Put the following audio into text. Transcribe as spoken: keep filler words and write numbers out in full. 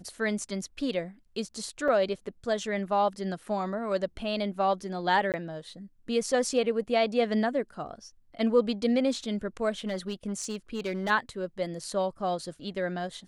for instance Peter, is destroyed if the pleasure involved in the former or the pain involved in the latter emotion be associated with the idea of another cause, and will be diminished in proportion as we conceive Peter not to have been the sole cause of either emotion.